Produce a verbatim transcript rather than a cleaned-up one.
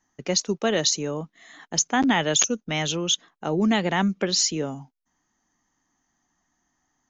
d'aquesta operació estan ara sotmesos a una gran pressió.